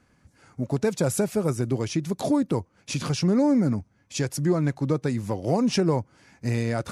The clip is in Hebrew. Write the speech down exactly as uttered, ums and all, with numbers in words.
הוא כותב שהספר הזה דורש שהתווכחו איתו, שהתחשמלו ממנו, שיצביעו על נקודות העיוורון שלו,